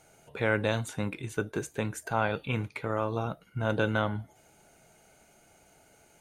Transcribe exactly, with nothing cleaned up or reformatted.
Pair dancing is a distinct style in Kerala Nadanam.